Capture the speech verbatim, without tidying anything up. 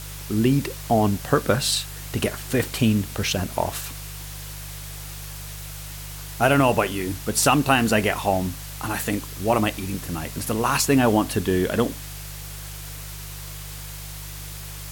Lead on Purpose to get fifteen percent off. I don't know about you, but sometimes I get home and I think, what am I eating tonight? It's the last thing I want to do. I don't